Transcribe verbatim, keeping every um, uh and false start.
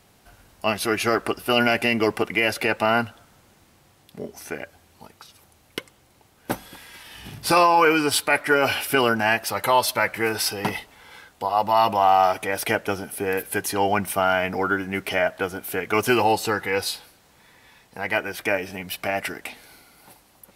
Long story short, put the filler neck in, go to put the gas cap on. Won't fit. Like so. So it was a Spectra filler neck, so I call Spectra, say blah blah blah, gas cap doesn't fit, fits the old one fine, ordered a new cap, doesn't fit. Go through the whole circus, and I got this guy, his name's Patrick.